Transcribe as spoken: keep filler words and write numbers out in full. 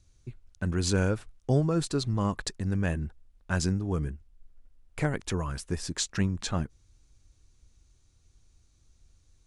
and reserve, almost as marked in the men as in the women, characterized this extreme type.